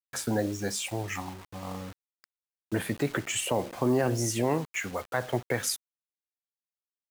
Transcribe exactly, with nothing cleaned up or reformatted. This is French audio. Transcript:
personnalisation, genre euh, le fait est que tu sois en première vision, tu vois pas ton perso.